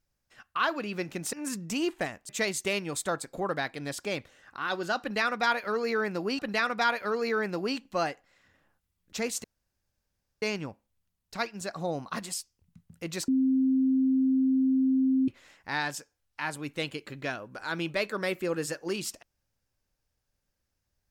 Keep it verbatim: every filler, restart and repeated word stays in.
I would even consider defense. Chase Daniel starts at quarterback in this game. I was up and down about it earlier in the week, and down about it earlier in the week, but Chase Daniel, Titans at home. I just, it just, as, as we think it could go. I mean, Baker Mayfield is at least